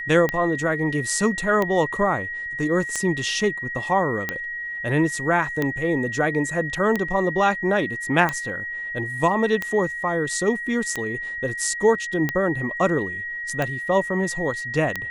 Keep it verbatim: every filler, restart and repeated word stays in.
Thereupon the dragon gave so terrible a cry that the earth seemed to shake with the horror of it, and in its wrath and pain the dragon's head turned upon the Black Knight, its master, and vomited forth fire so fiercely that it scorched and burned him utterly, so that he fell from his horse dead.